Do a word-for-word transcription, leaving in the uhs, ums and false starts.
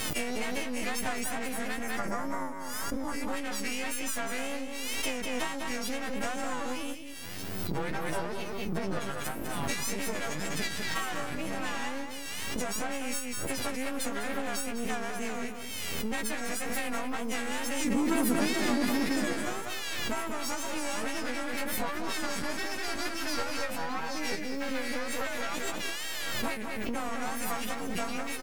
Buenos días, Isabel. ¿Qué tal? ¿Qué os he mandado hoy? Bueno, pues hoy vengo a dormir mal. Ya sabéis, esto queremos hablar de las temporadas de hoy. Muchas gracias, pero mañana seguro. Vamos a cuidar. Bueno, no, no hace falta contarlo.